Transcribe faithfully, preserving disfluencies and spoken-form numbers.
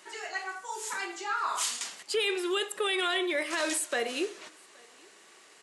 Do it like a full-time job. James, what's going on in your house, buddy?